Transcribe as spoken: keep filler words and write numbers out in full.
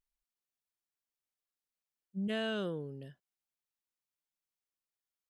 known,